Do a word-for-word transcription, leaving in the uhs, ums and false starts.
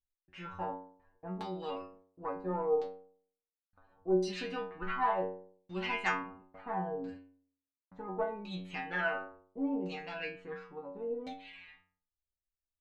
之后，然后我我就我其实就不太不太想看，就是关于以前的那个年代的一些书了，就因为